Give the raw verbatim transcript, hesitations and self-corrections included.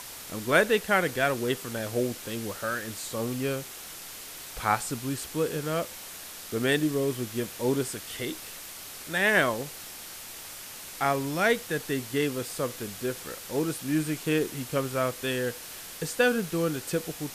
I'm glad they kind of got away from that whole thing with her and Sonya possibly splitting up. But Mandy Rose would give Otis a cake. Now, I like that they gave us something different. Otis' music hit. He comes out there. Instead of doing the typical